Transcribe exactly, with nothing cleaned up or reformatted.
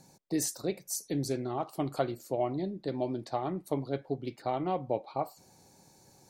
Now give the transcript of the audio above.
Distrikts im Senat von Kalifornien, der momentan vom Republikaner Bob Huff